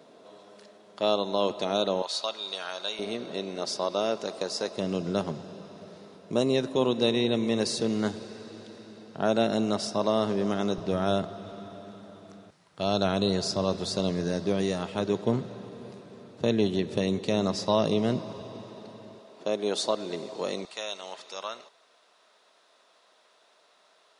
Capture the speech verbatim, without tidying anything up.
قال الله تعالى: وصل عليهم إن صلاتك سكن لهم. من يذكر دليلا من السنة على أن الصلاة بمعنى الدعاء؟ قال عليه الصلاة والسلام: إذا دعي أحدكم فليجب، فإن كان صائما فليصلي، وإن كان مفطرا